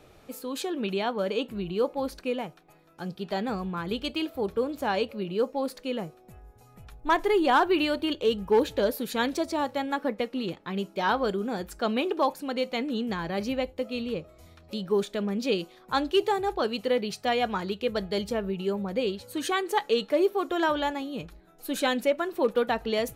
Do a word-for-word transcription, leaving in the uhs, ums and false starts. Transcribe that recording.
Social मीडियावर एक video post केलाय। अंकितानं मालिकेतील फोटोंचा एक व्हिडिओ पोस्ट केलाय। मात्र या व्हिडिओतील एक गोष्ट सुशांतच्या चाहत्यांना खटकली आणि त्यावरूनच कमेंट बॉक्समध्ये त्यांनी नाराजी व्यक्त केली आहे। ती गोष्ट म्हणजे अंकितानं पवित्र रिश्ता या मालिकेबद्दलच्या व्हिडिओमध्ये सुशांतचा एकही फोटो लावला नाहीये। सुशांतचे पण फोटो टाकले